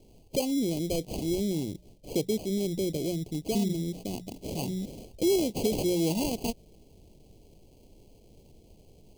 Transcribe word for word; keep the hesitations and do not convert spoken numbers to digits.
中年的子女所必须面对的问题，教我们一下吧。好，因为其实我后来发